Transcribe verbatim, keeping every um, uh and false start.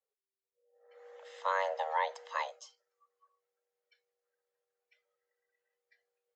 Find the right fight.